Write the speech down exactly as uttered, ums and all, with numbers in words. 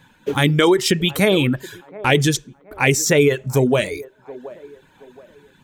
I know it should be Kane. I just, I say it the way.